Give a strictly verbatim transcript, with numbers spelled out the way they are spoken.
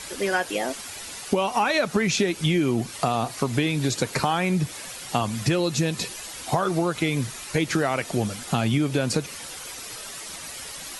love you. Well, I appreciate you uh, for being just a kind, um, diligent, hardworking, patriotic woman. Uh, you have done such